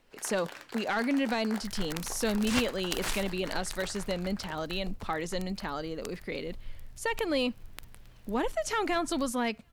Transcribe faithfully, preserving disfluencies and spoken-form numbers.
So we are going to divide into teams. So immediately it's going to be an us versus them mentality and partisan mentality that we've created. Secondly, what if the town council was like,